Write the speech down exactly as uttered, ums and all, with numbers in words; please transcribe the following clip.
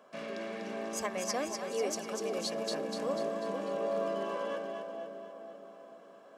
삼 회전, 이 회전 컨비네이션 점프,